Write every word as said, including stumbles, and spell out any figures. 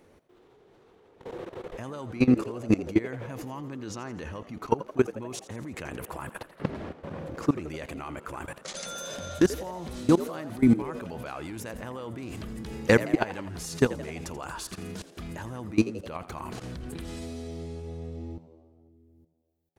L L Bean Clothing and Gear have long been designed to help you cope with most every kind of climate, including the economic climate. This fall, you'll find remarkable values at L L Bean. Every item is still made to last. L L Bean dot com.